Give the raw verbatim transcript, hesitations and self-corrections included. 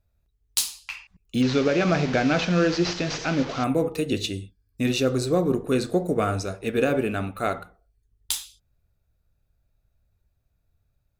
Izooba ry'amahega National Resistance Army kuhamba obutegyeki nirijaguzibwa buri kwezi kw'okubanza ebiro abiri na mukaaga.